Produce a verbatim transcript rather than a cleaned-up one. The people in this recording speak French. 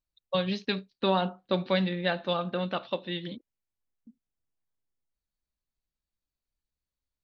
Bon, juste toi, ton point de vue à toi, dans ta propre vie.